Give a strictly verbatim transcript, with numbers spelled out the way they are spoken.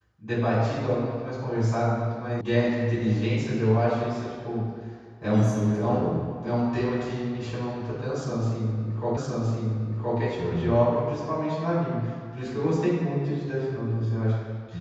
debatido, ó, muito mais conversado, muito mais guerra de inteligências, eu acho isso, tipo, é um, Isso é muito é um, legal. é um tema que me chama muita atenção, assim, em qualquer, assim, em qualquer tipo de obra, principalmente no anime. Por isso que eu gostei muito de Death Note, assim, eu acho.